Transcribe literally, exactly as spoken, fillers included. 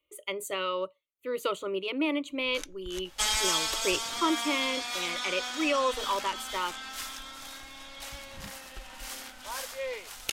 And so through social media management, we, you know, create content and edit reels and all that stuff.